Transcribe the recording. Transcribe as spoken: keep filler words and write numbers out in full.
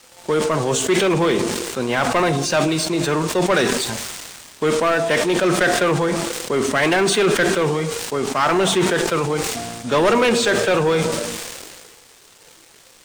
કોઈ પણ હોસ્પિટલ હોય તો ત્યાં પણ હિસાબનીસની જરૂર તો પડે જ છે. કોઈ પણ ટેકનિકલ ફેક્ટર હોય, કોઈ ફાઇનાન્શિયલ ફેક્ટર હોય, કોઈ ફાર્મસી ફેક્ટર હોય, ગવર્મેન્ટ સેક્ટર હોય,